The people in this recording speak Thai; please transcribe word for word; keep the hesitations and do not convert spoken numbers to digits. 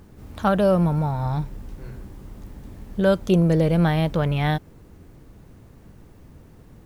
เท่าเดิมหมอหมอเลิกกินไปเลยได้ไหมตัวเนี้ย